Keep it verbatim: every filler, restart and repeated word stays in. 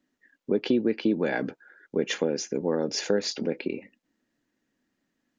WikiWikiWeb, which was the world's first wiki.